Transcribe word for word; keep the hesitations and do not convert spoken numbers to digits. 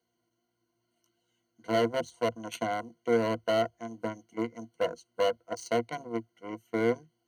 Drivers for Nissan, Toyota, and Bentley impressed, but a second victory failed